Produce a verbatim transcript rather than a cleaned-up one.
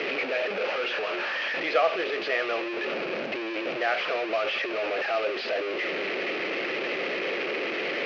He conducted the first one. These authors examined the National Longitudinal Mortality Study